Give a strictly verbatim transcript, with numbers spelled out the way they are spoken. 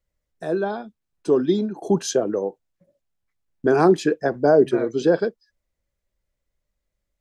Ella Tolien Goodsalo. Men hangt ze erbuiten. Dat wil zeggen,